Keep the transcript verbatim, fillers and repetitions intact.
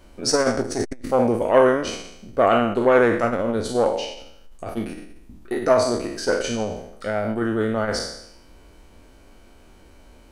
say I'm particularly fond of orange, but um, the way they've done it on this watch, I think it, it does look exceptional, um, really, really nice.